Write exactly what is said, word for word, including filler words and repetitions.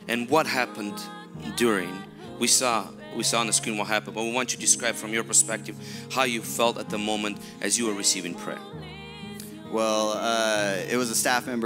And what happened during? We saw we saw on the screen what happened, but we want you to describe from your perspective how you felt at the moment as you were receiving prayer. Well, uh, it was a staff member